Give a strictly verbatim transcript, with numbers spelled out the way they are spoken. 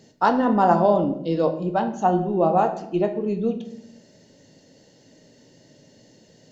Ana Malagón edo Iban Zaldua bat irakurri dut